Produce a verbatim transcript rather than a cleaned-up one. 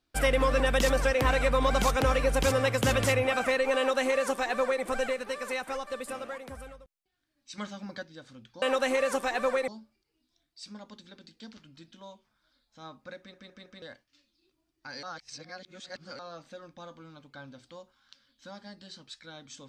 Stating more than ever, demonstrating how to give a motherfucking audience a feeling like it's levitating, never fading. And I know the haters are forever waiting for the day that they can say I fell off, they'll be celebrating cause I know the... Σήμερα θα έχουμε κάτι διαφορετικό. I know the haters are forever waiting. Σήμερα από ό,τι βλέπετε και από τον τίτλο θα πρέπει πιν πιν πιν. Θέλουν πάρα πολύ να το κάνετε αυτό. Θέλω να κάνετε subscribe στο